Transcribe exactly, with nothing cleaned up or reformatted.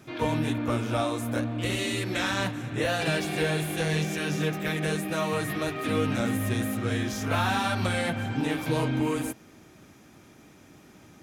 Помнить, пожалуйста, имя. Я растерян, все еще жив, когда снова смотрю на все свои шрамы. Мне хлопают